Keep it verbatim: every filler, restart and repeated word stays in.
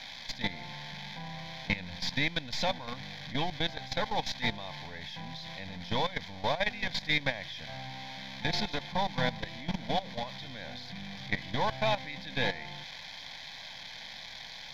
steam. In Steam in the Summer, you'll visit several steam operations and enjoy a variety of steam action. This is a program that you won't want to miss. Get your copy today.